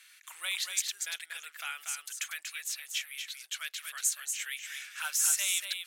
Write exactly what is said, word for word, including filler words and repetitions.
greatest medical advance of the twentieth century into the twenty-first century have saved